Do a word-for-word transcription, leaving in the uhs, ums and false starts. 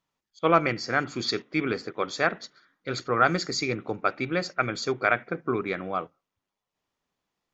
Solament seran susceptibles de concerts els programes que siguen compatibles amb el seu caràcter plurianual.